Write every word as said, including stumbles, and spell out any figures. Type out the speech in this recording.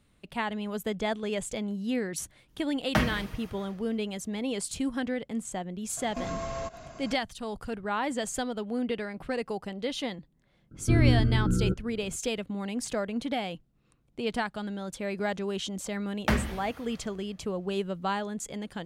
Academy was the deadliest in years, killing eighty-nine people and wounding as many as two hundred seventy-seven. The death toll could rise as some of the wounded are in critical condition. Syria announced a three-day state of mourning starting today. The attack on the military graduation ceremony is likely to lead to a wave of violence in the country.